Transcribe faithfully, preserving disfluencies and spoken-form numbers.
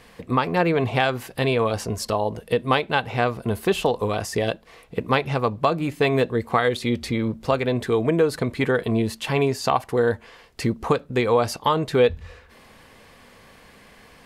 It might not even have any O S installed. It might not have an official O S yet. It might have a buggy thing that requires you to plug it into a Windows computer and use Chinese software to put the O S onto it.